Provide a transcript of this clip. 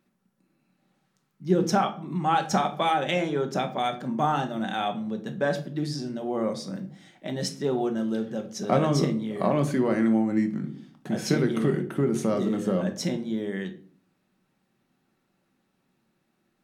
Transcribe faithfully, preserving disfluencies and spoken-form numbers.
your top, my top five and your top five combined on the album with the best producers in the world, son, and it still wouldn't have lived up to a ten year. I don't see why anyone would even consider cri- criticizing yeah, this album. A ten year